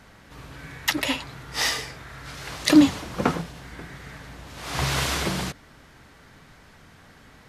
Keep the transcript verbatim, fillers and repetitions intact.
Okay. Come here.